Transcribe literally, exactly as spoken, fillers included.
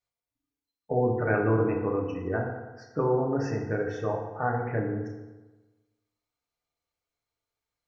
Oltre all'ornitologia, Stone si interessò anche agli insetti.